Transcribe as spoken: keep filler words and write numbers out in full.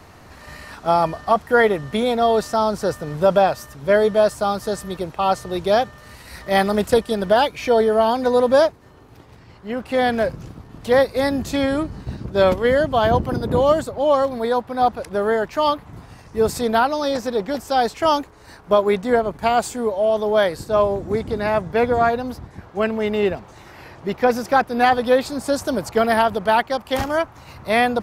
Um, upgraded B and O sound system, the best, very best sound system you can possibly get. And let me take you in the back, show you around a little bit. You can get into the rear by opening the doors, or when we open up the rear trunk, you'll see not only is it a good sized trunk, but we do have a pass-through all the way, so we can have bigger items when we need them. Because it's got the navigation system, it's going to have the backup camera and the